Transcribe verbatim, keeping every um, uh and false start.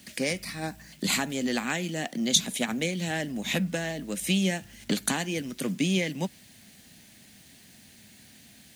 حكايتها الحامية للعائلة، الناجحة في أعمالها، المحبة، الوفية، القارية، المتربية، المب...